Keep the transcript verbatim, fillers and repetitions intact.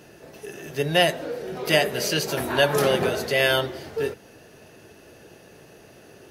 The net debt in the system never really goes down. The